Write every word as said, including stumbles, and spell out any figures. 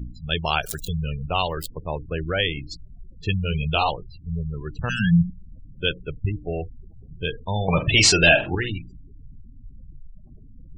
They buy it for ten million dollars because they raised ten million dollars. And then the return that the people that own a piece of that REIT